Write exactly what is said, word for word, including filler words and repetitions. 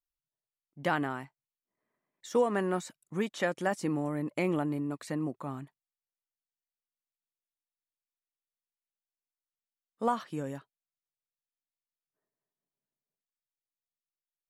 Danae. Suomennos Richard Latimoren englanninnoksen mukaan. Lahjoja.